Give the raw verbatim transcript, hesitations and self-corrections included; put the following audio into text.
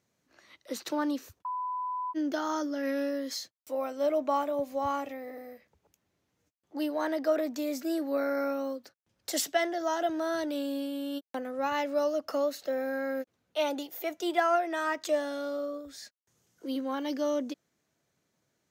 is twenty dollars for a little bottle of water. We want to go to Disney World to spend a lot of money on a ride roller coaster and eat fifty dollar nachos. We want to go